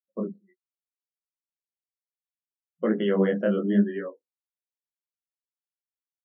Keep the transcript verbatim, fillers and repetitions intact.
porque, porque yo voy a estar durmiendo y yo,